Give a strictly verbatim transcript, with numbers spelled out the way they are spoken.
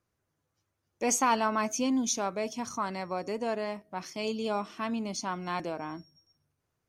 به سلامتی نوشابه که خانواده داره و خیلیا همینشم ندارن.